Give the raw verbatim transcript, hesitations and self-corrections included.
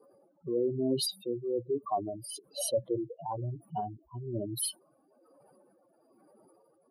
Rayner's favorable comments settled Allen and onions.